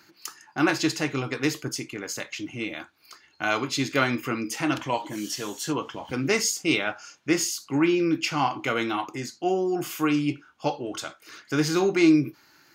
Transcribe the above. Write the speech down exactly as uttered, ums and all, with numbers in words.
And let's just take a look at this particular section here, uh, which is going from ten o'clock until two o'clock. And this here, this green chart going up is all free hot water. So this is all being